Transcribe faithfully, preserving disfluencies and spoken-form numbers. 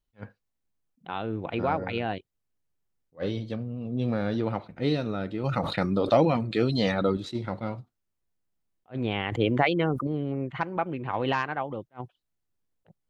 Ha. Ừ, quậy quá quậy À, ơi. vậy trong nhưng mà vô học ấy là kiểu học hành đồ tốt không, kiểu nhà đồ siêng học không? Ở nhà thì em thấy nó cũng thánh bấm điện thoại la nó đâu được đâu.